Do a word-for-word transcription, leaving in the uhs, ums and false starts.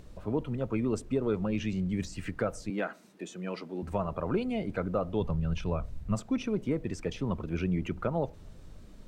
И вот у меня появилась первая в моей жизни диверсификация. То есть у меня уже было два направления, и когда Dota мне начала наскучивать, я перескочил на продвижение YouTube-каналов.